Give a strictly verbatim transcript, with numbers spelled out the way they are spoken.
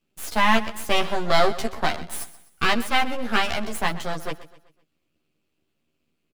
Stag, say hello to Quince. I'm snagging high-end essentials like